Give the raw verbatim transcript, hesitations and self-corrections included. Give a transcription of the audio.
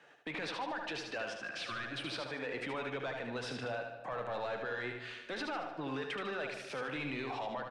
Because Hallmark just does this, right? This was something that if you wanted to go back and listen to that part of our library, there's about literally like thirty new Hallmark